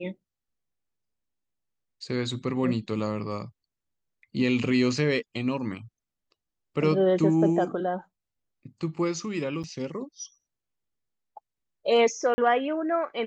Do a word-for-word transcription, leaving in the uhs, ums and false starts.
Se ve súper bonito, la verdad. Y el río se ve enorme. El Pero río es tú, espectacular. tú puedes subir a los cerros. Eh, solo hay uno en